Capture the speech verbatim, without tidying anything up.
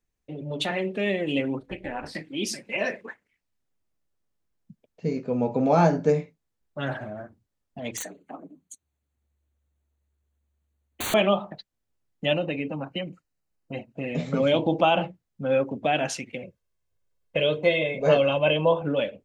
eh, mucha gente le gusta quedarse aquí y se quede, pues. Sí, como, como antes. Ajá, exactamente. Bueno, ya no te quito más tiempo. Este, me voy a ocupar, me voy a ocupar, así que creo que Bueno, hablaremos luego.